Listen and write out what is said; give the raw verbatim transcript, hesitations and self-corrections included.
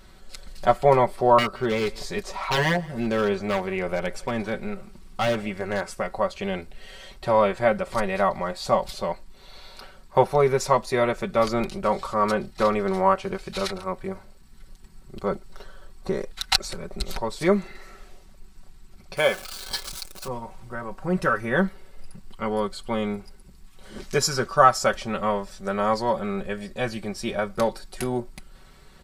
F one oh four creates its how, and there is no video that explains it, and I have even asked that question until I've had to find it out myself. So hopefully this helps you out. If it doesn't, don't comment, don't even watch it if it doesn't help you. But okay, set it in close view. Okay, so grab a pointer here. I will explain. This is a cross section of the nozzle, and if, as you can see, I've built two